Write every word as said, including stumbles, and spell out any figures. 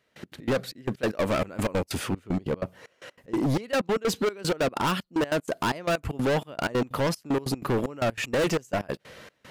Ich habe ich hab vielleicht auch einfach noch zu früh für mich, aber jeder Bundesbürger soll am achten März einmal pro Woche einen kostenlosen Corona-Schnelltest erhalten.